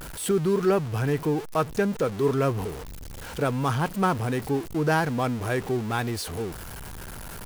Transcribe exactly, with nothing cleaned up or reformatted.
सुदुर्लभ भनेको अत्यन्त दुर्लभ हो र महात्मा भनेको उदार मन भएको मानिस हो।